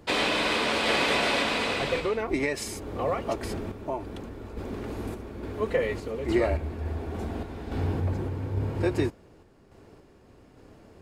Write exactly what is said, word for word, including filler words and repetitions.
I can go now? Yes. All right. Okay. Oh. Okay, so let's yeah. try. That is